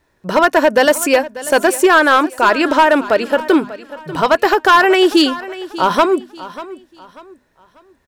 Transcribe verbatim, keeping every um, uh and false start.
भवतः दलस्य सदस्यानां कार्यभारं परिहर्तुं भवतः कारणैः अहं